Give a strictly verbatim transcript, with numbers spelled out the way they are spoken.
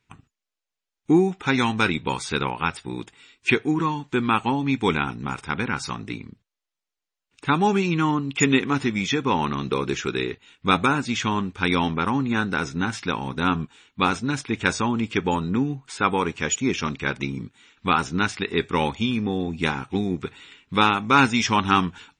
او پیامبری با صداقت بود که او را به مقامی بلند مرتبه رساندیم. تمام اینان که نعمت ویژه به آنان داده شده و بعضیشان پیامبرانی اند از نسل آدم و از نسل کسانی که با نوح سوار کشتیشان کردیم و از نسل ابراهیم و یعقوب و بعضیشان هم